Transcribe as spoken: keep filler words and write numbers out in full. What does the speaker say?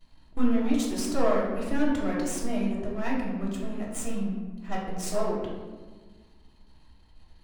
When we reached the store, we found to our dismay that the wagon which we had seen had been sold.